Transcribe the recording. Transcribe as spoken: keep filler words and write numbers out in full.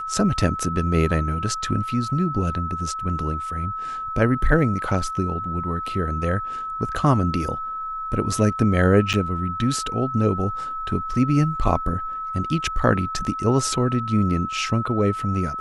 Some attempts have been made, I noticed, to infuse new blood into this dwindling frame by repairing the costly old woodwork here and there with common deal, but it was like the marriage of a reduced old noble to a plebeian pauper, and each party to the ill-assorted union shrunk away from the other.